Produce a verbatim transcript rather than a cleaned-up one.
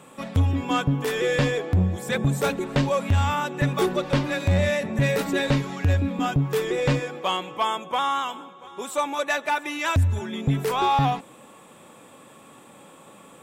C'est pour ça qu'il faut rien, t'aimes pas quand on plaît, t'es chérie ou les mater. Pam pam pam, ou son modèle qui vient à school uniforme.